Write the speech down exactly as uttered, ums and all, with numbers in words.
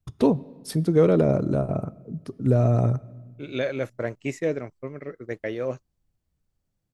Costó. Siento que ahora la, la, la, La, la franquicia de Transformers re- decayó.